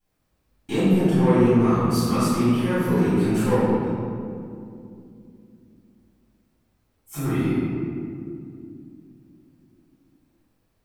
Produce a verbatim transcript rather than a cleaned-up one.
Inventory amounts must be carefully controlled. three.